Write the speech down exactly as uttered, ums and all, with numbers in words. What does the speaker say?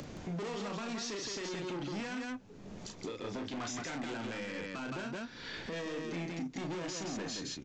μπρος να βάλει σε, σε λειτουργία, δοκιμαστικά μιλάμε πάντα, ε, τη, τη, τη διασύνδεση.